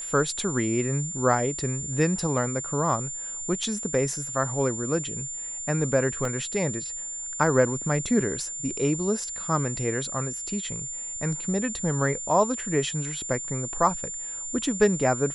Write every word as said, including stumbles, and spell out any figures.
first to read and write and then to learn the Quran, which is the basis of our holy religion, and the better to understand it, I read with my tutors, the ablest commentators on its teaching, and committed to memory all the traditions respecting the Prophet, which have been gathered